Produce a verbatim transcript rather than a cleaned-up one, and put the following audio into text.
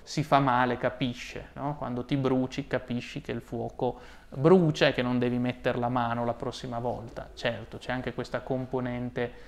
si fa male capisce, no? Quando ti bruci capisci che il fuoco brucia e che non devi mettere la mano la prossima volta. Certo, c'è anche questa componente